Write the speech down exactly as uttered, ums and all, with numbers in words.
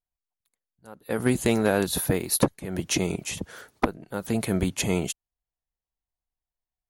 Not everything that is faced can be changed, but nothing can be changed.